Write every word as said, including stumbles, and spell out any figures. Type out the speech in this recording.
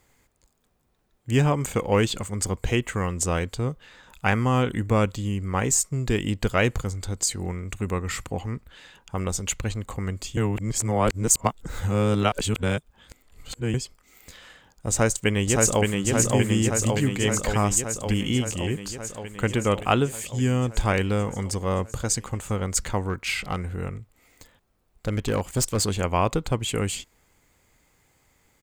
Wir haben für euch auf unserer Patreon-Seite einmal über die meisten der E drei Präsentationen drüber gesprochen, haben das entsprechend kommentiert. Das heißt, wenn ihr jetzt das heißt, auf, wenn ihr jetzt auf videogamecast punkt de geht, könnt ihr dort alle vier Teile unserer Pressekonferenz-Coverage anhören. Damit ihr auch wisst, was euch erwartet, habe ich euch